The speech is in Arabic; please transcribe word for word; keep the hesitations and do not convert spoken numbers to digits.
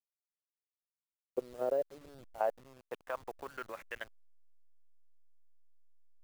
كنا رايحين قاعدين في الكامب كله لوحدنا.